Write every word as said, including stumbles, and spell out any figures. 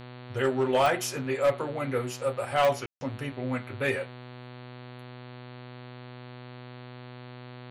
There were lights in the upper windows of the houses when people went to bed.